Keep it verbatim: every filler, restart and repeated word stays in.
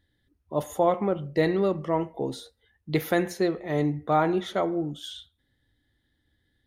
a former Denver Broncos defensive end Barney Chawus.